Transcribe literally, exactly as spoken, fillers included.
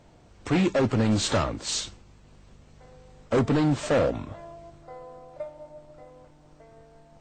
Pre-opening stance. Opening form.